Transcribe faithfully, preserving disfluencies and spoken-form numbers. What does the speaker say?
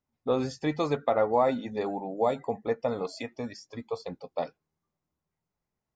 Los distritos de Paraguay y de Uruguay completan los siete distritos en total.